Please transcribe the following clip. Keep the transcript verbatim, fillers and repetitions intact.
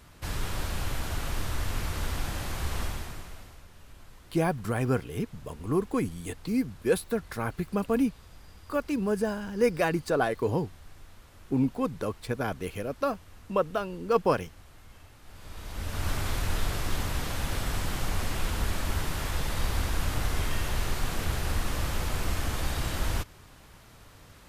Cab ड्राइभरले बङ्गलोरको यति व्यस्त ट्राफिकमा पनि कति मजाले गाडी चलाएको हौ। उनको दक्षता देखेर त म दङ्ग परेँ।